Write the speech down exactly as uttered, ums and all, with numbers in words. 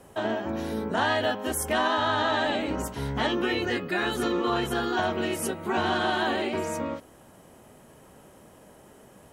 Light up the skies and bring the girls and boys a lovely surprise.